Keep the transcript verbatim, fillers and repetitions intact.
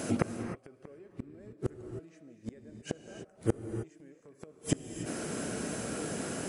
ten projekt. My wykonaliśmy jeden przetarg, wykonaliśmy konsorcjum